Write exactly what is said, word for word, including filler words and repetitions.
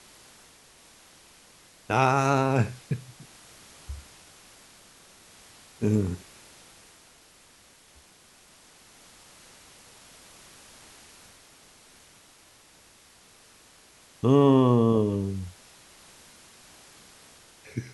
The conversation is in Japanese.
ああ、うん。うーん。